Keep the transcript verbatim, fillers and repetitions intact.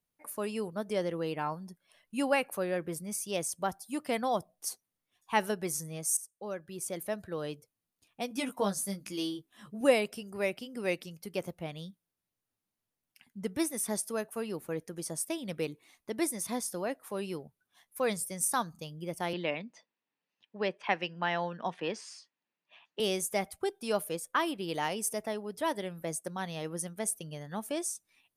for you, not the other way around. You work for your business, yes, but you cannot have a business or be self employed and you're constantly working, working, working to get a penny. The business has to work for you for it to be sustainable. The business has to work for you. For instance, something that I learned with having my own office is that with the office, I realized that I would rather invest the money I was investing in an office